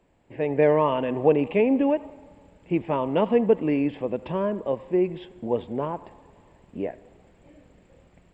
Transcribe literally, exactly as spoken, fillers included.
thing thereon. And when he came to it, he found nothing but leaves, for the time of figs was not yet.